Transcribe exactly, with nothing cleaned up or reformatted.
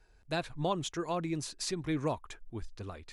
That monster audience simply rocked with delight.